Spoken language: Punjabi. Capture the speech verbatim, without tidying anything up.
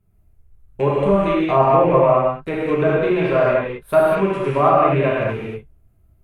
ਉੱਥੋਂ ਦੀ ਆਬੋ ਹਵਾ ਤੇ ਕੁਦਰਤੀ ਨਜ਼ਾਰੇ ਸੱਚਮੁੱਚ ਜਵਾਬ ਨਹੀਂ ਰੱਖਦੇ।